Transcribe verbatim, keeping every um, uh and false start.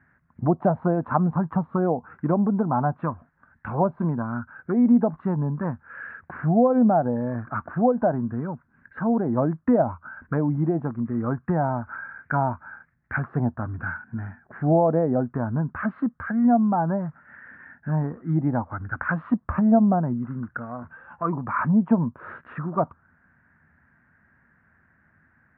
못 잤어요, 잠 설쳤어요, 이런 분들 많았죠. 더웠습니다. 왜 이리 덥지 했는데 구월 말에 아 구월 달인데요. 서울에 열대야, 매우 이례적인데 열대야가 발생했답니다. 네, 구월에 열대야는 팔십팔 년 만에 일이라고 합니다. 팔십팔 년 만에 일이니까 아이고 많이 좀 지구가